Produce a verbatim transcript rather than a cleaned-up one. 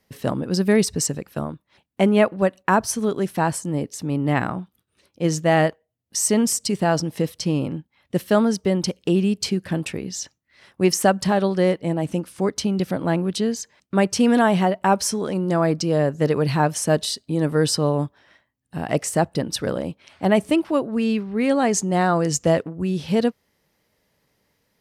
film. It was a very specific film. And yet what absolutely fascinates me now is that since two thousand fifteen, the film has been to eighty-two countries. We've subtitled it in, I think, fourteen different languages. My team and I had absolutely no idea that it would have such universal uh, acceptance, really. And I think what we realize now is that we hit a